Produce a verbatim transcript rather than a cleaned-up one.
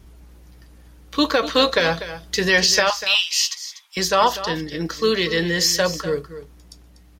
Puka Puka, to their southeast, is often included in this subgroup.